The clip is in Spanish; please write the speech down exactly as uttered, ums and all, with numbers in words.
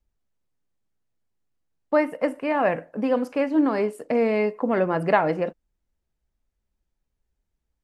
Pues es que, a ver, digamos que eso no es eh, como lo más grave, ¿cierto?